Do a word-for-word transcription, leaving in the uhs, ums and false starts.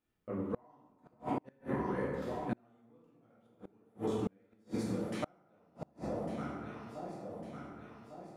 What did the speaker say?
a wrong on everywhere. And are you working perhaps with the system of